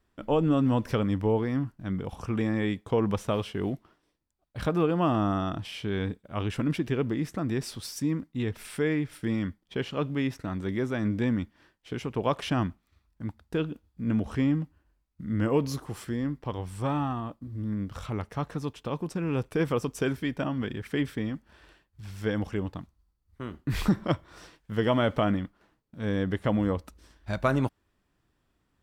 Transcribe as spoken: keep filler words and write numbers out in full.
מאוד מאוד מאוד קרניבוריים, הם אוכלי כל בשר שהוא. אחד הדברים הראשונים שתראה באיסלנד, יש סוסים יפהפיים, שיש רק באיסלנד, זה גזע אנדמי, שיש אותו רק שם. הם יותר נמוכים, מאוד זקופים, פרווה חלקה כזאת, שאתה רק רוצה ללטף ולעשות סלפי איתם, יפהפיים, והם אוכלים אותם. וגם היפנים, בכמויות. היפנים